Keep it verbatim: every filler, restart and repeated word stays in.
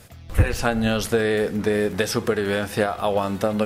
Tres años de, de, de supervivencia aguantando